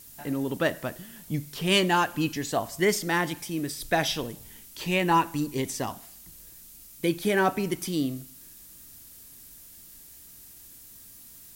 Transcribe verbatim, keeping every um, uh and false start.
in a little bit, but you cannot beat yourselves. This Magic team especially cannot beat itself. They cannot be the team